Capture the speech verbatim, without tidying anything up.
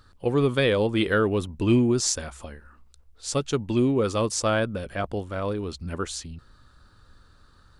Over the vale the air was blue as sapphire, such a blue as outside that Apple Valley was never seen.